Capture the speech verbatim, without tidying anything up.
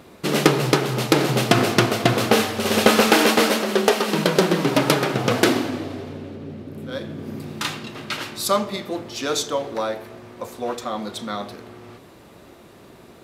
Okay? Some people just don't like a floor tom that's mounted.